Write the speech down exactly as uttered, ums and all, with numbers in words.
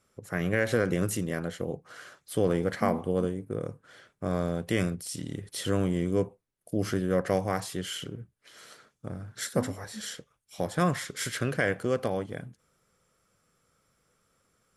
反正应该是在零几年的时候做了一个差不嗯多的一个呃电影集，其中有一个故事就叫《朝花夕拾》，呃，是叫《朝花夕拾》，好像是是陈凯歌导演的。